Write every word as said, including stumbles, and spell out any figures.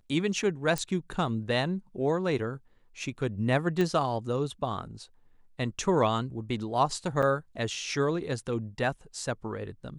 Even should rescue come then or later, she could never dissolve those bonds, and Turon would be lost to her as surely as though death separated them.